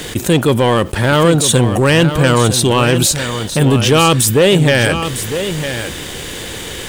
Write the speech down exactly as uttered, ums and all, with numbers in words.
We think of our parents and grandparents' lives and the jobs they had.